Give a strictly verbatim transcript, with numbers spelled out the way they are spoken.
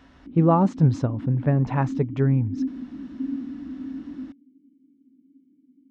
He lost himself in fantastic dreams.